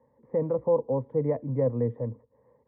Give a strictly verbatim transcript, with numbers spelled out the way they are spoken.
Center for Australia-India Relations.